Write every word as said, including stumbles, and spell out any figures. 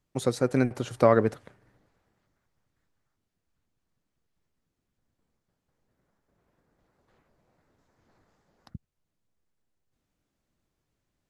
المسلسلات اللي انت شفتها وعجبتك؟